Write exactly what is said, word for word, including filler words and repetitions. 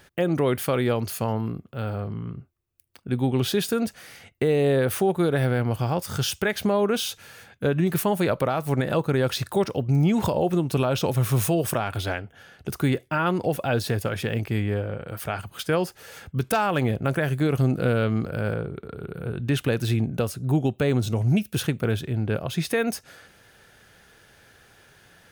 Android variant van um, de Google Assistant. Uh, voorkeuren hebben we helemaal gehad. Gespreksmodus. Uh, de microfoon van je apparaat wordt na elke reactie kort opnieuw geopend om te luisteren of er vervolgvragen zijn. Dat kun je aan of uitzetten als je één keer je vraag hebt gesteld. Betalingen. Dan krijg je keurig een um, uh, display te zien dat Google Payments nog niet beschikbaar is in de assistent.